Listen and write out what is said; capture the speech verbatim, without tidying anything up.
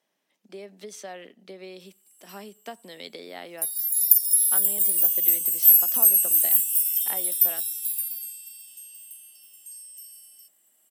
det visar, det vi hitt, har hittat nu i dig är ju att anledningen till varför du inte vill släppa taget om det är ju för att